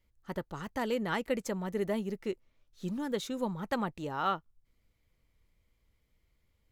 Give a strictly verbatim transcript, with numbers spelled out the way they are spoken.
அத பாத்தாலே நாய் கடிச்ச மாதிரி தான் இருக்கு. இன்னும் அந்த ஷூவ மாத்த மாட்டியா?